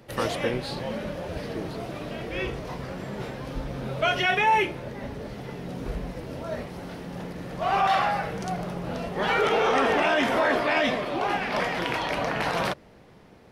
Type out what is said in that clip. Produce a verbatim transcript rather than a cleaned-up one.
First base. Go, Jimmy! First base, first base!